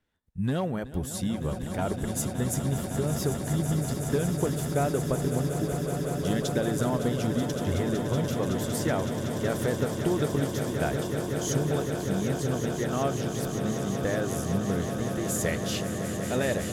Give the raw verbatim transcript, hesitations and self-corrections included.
Não é possível aplicar o princípio da insignificância ao crime de dano qualificado ao patrimônio público, diante da lesão a bem jurídico de relevante valor social que afeta toda a coletividade. Súmula quinhentos e noventa e nove, jurisprudência em tese número oitenta e sete. Galera,